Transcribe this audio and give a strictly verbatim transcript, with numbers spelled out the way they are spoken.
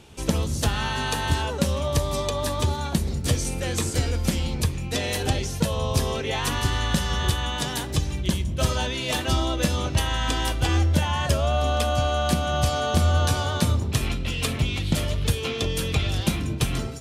Este es el fin de la historia y todavía no veo nada claro.